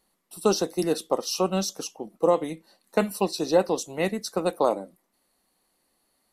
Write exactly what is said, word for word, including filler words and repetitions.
Totes aquelles persones que es comprovi que han falsejat els mèrits que declaren.